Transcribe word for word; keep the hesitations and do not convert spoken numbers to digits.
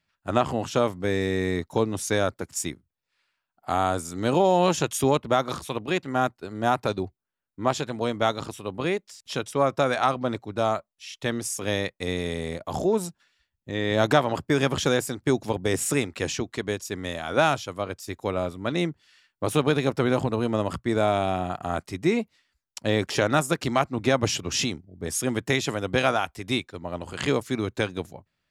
אנחנו עכשיו בכל נושא התקציב. אז מראש, התשואות באג"ח ארצות הברית מעט, מעט עדו. מה שאתם רואים באג"ח ארצות הברית, שהתשואה עלתה ל-ארבע נקודה שתים עשרה אחוז. אגב, המכפיל רווח של ה-אס אנד פי הוא כבר ב-עשרים, כי השוק בעצם עלה, שבר אצלי כל הזמנים. בארצות הברית, אגב, תמיד אנחנו מדברים על המכפיל העתידי, כשהנסדק כמעט נוגע ב-שלושים, הוא ב-עשרים ותשע, ונדבר על העתידי, כלומר, הנוכחי הוא אפילו יותר גבוה.